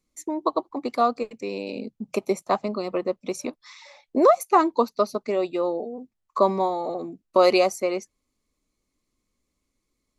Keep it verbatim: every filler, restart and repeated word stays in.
Es un poco complicado que te, que te estafen con el precio. precio. No es tan costoso, creo yo, como podría ser.